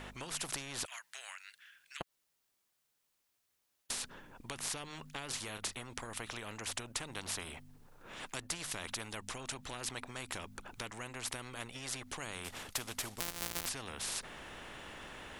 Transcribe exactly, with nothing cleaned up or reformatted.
Most of these are born, but some as yet imperfectly understood tendency, a defect in their protoplasmic makeup that renders them an easy prey to the tuberculous bacillus.